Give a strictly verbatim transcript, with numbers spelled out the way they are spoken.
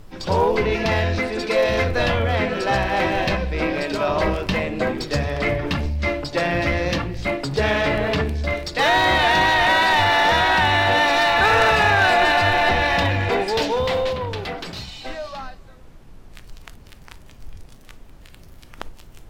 Holding hands together and laughing, and all then you dance, dance, dance, dance. Oh, oh, oh.